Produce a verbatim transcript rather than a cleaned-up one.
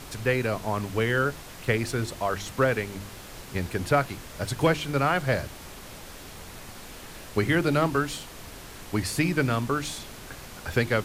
data on where cases are spreading in Kentucky? That's a question that I've had. We hear the numbers. We see the numbers. I think I've